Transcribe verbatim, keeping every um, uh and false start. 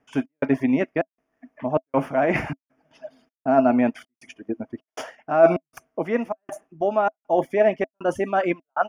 studieren definiert, gell? Man hat ja frei. Ah, nein, wir haben Physik studiert natürlich. Ähm, auf jeden Fall, wo wir auf Ferien kommen, da sind wir eben Land